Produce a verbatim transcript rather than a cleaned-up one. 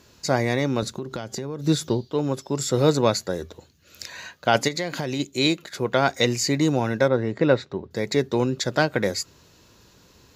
साहाय्याने मजकूर काचेवर दिसतो तो मजकूर सहज वाचता येतो. काचेच्या खाली एक छोटा एल सी डी मॉनिटर देखील असतो. त्याचे तोंड छताकडे असते.